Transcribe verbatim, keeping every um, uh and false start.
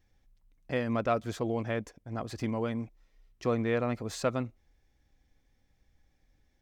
Uh, my dad was a lone head, and that was the team I went and joined there. I think I was seven.